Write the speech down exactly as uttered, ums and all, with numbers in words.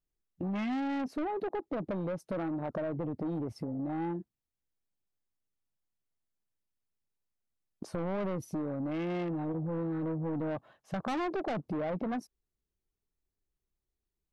ねえ、そういうとこってやっぱりレストランで働いてるといいですよね。そうですよね。なるほど、なるほど。魚とかって焼いてます？